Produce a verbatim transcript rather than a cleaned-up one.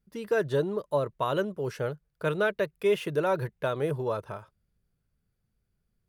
दंपति का जन्म और पालन पोषण कर्नाटक के शिदलाघट्टा में हुआ था।